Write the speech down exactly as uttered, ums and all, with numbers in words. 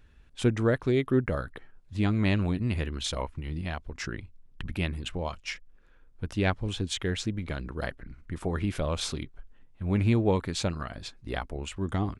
So directly it grew dark, the young man went and hid himself near the apple tree to begin his watch. But the apples had scarcely begun to ripen before he fell asleep, and when he awoke at sunrise, the apples were gone.